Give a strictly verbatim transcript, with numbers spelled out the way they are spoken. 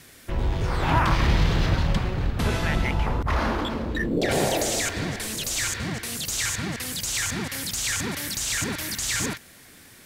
Cosmetic.